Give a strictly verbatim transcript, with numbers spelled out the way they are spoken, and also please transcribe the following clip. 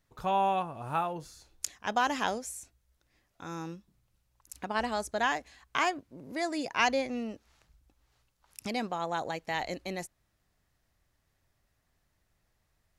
A car, a house? I bought a house. Um, I bought a house, but I, I really, I didn't, I didn't ball out like that. In, in a